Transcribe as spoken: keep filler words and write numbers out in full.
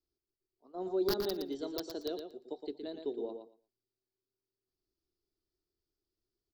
On envoya même des ambassadeurs pour porter plainte au roi.